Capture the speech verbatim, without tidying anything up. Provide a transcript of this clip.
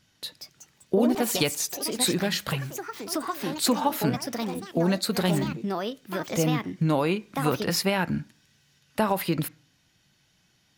ohne das Jetzt zu überspringen. Zu hoffen, zu hoffen, ohne zu drängen. Ohne zu drängen. Denn neu wird es werden. Neu wird es werden. Darauf jeden Fall.